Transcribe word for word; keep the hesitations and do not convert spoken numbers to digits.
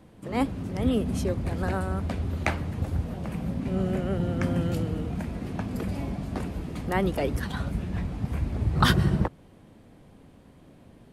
ね、何にしようかな。うーん、何がいいかな。あ、